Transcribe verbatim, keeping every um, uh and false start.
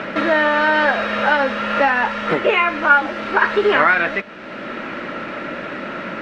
The, uh, the hairball is flying out. Alright, I think...